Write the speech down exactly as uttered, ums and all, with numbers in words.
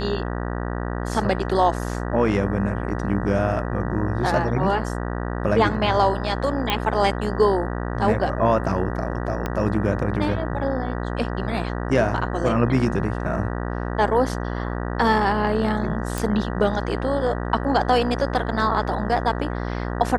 Somebody to Love. Oh iya benar, itu juga bagus. Terus uh, ada lagi? Apalagi yang mellow-nya tuh Never Let You Go. Tahu gak? Oh tahu tahu tahu tahu juga tahu juga. Never Let You. Eh gimana ya? Ya kurang lebih gitu deh. Nah. Terus uh, yang sedih banget itu aku nggak tahu ini tuh terkenal atau enggak, tapi Over